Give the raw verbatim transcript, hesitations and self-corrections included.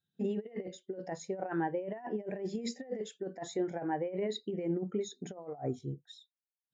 llibre d'explotació ramadera i el registre d'explotacions ramaderes i de nuclis zoològics.